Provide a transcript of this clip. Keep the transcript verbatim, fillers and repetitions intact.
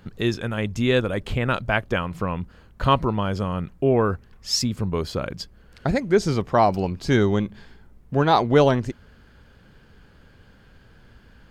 is an idea that I cannot back down from, compromise on, or see from both sides. I think this is a problem, too, when we're not willing to